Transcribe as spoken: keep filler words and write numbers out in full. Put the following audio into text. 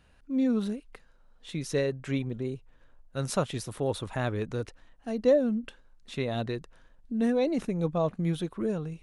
"Music," she said dreamily, and such is the force of habit that I don't, she added, know anything about music really.